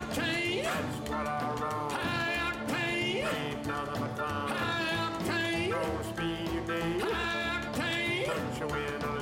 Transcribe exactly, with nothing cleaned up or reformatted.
Octane. That's what I run. High octane. Ain't none of my fun. High octane. Don't speed, you need. High octane. Put you in a